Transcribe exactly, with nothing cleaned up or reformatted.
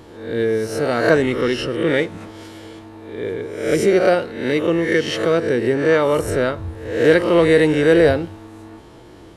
e, zera akademikorik sortu nahi. E, baizik eta nahiko nuke pixka bat jendea ohartzea dialektologiaren gibelean